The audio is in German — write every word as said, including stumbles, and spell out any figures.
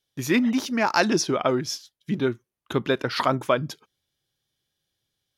Die sehen nicht mehr alle so aus wie 'ne komplette Schrankwand.